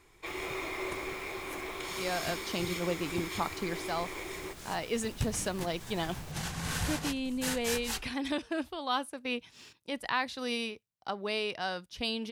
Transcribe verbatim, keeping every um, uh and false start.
Of changing the way that you talk to yourself uh, isn't just some, like, you know, hippie new age kind of philosophy. It's actually a way of changing